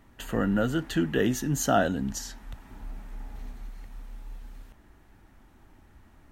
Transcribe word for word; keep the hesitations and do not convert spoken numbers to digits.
for another two days in silence.